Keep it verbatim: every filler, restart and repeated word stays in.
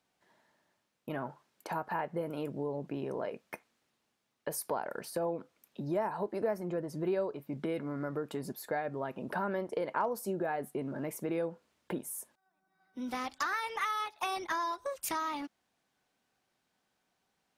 you know, top hat, then it will be like a splatter. So yeah, I hope you guys enjoyed this video. If you did, remember to subscribe, like, and comment, and I will see you guys in my next video. Peace. That I'm at an all time